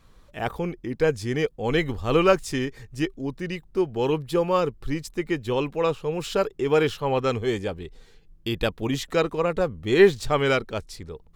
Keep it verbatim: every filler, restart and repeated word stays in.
এখন এটা জেনে অনেক ভালো লাগছে যে অতিরিক্ত বরফ জমা আর ফ্রিজ থেকে জল পড়ার সমস্যার এবারে সমাধান হয়ে যাবে। এটা পরিষ্কার করাটা বেশ ঝামেলার কাজ ছিল।